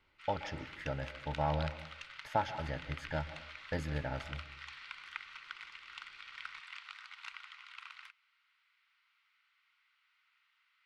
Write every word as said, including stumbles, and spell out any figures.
Oczy utkwione w powałę, twarz azjatycka, bez wyrazu.